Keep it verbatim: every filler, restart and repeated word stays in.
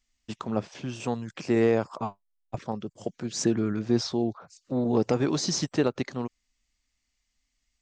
comme la fusion nucléaire a- afin de propulser le, le vaisseau, ou tu avais aussi cité la technologie